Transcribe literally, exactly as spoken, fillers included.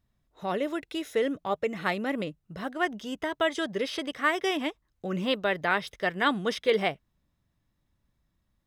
Hollywood की film "Oppenheimer" में भगवद गीता पर जो दृश्य दिखाए गए हैं, उन्हें बर्दाश्त करना मुश्किल है।